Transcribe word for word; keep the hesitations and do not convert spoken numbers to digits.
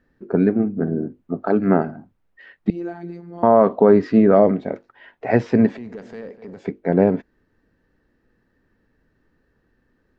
بكلمهم بالمكالمة تقيلة عليهم، اه كويسين، اه مش عارف، تحس ان في جفاء كده في الكلام.